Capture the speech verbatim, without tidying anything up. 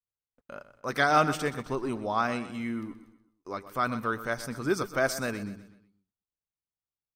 uh, like I understand completely why you like find them very fascinating, because it is a fascinating